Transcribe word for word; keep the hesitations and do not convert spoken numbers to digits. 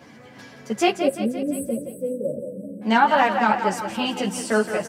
To take it, now that I've got this painted surface